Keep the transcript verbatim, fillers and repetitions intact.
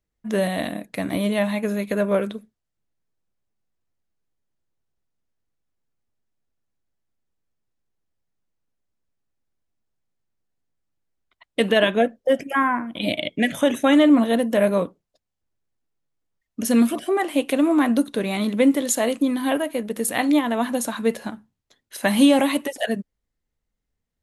ده كان قايل لي على حاجة زي كده برضو. الدرجات تطلع إيه، ندخل فاينل من غير الدرجات. بس المفروض هما اللي هيتكلموا مع الدكتور. يعني البنت اللي سألتني النهاردة كانت بتسألني على واحدة صاحبتها، فهي راحت تسأل.